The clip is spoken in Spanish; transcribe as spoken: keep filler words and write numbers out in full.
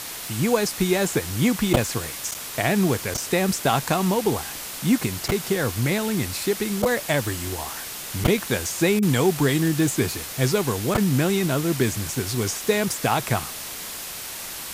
U S P S and U P S rates. And with the Stamps dot com mobile app, you can take care of mailing and shipping wherever you are. Make the same no-brainer decision as over one million other businesses with Stamps dot com.